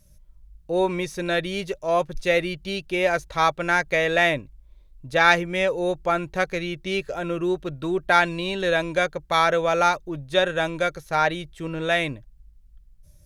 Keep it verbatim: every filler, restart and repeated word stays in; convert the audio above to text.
O missionaries of charity के स्थापना कयलनि, जाहिमे ओ पन्थक रीतिक अनुरूप दूटा नील रङगक पारवला उज्जर रङगक साड़ी चुनलनि।